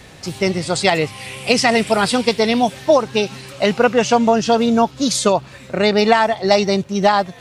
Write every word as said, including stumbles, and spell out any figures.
Asistentes sociales. Esa es la información que tenemos porque el propio Jon Bon Jovi no quiso revelar la identidad